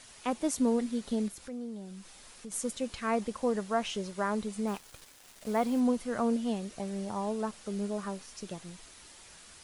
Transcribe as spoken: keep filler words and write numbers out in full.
At this moment he came springing in. His sister tied the cord of rushes round his neck, and led him with her own hand, and we all left the little house together.